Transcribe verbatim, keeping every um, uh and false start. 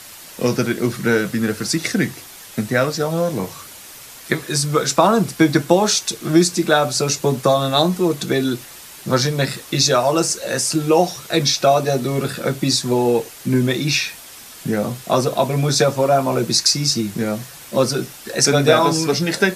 Oder auf einer, bei einer Versicherung. Haben die auch ein Januarloch? Ja, es ist spannend. Bei der Post wüsste ich, glaube ich, so spontan eine Antwort, weil wahrscheinlich ist ja alles, ein Loch entsteht ja durch etwas, das nicht mehr ist. Ja. Also, aber muss ja vorher mal etwas gewesen sein. Ja. Also, es dann wäre ja das wahrscheinlich dort